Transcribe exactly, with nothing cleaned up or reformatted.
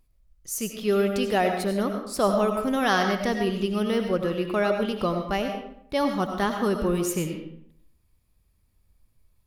Security গাৰ্ডজনক চহৰখনৰ আন এটা বিল্ডিঙলৈ বদলি কৰা বুলি গম পাই তেওঁ হতাশ হৈ পৰিছিল।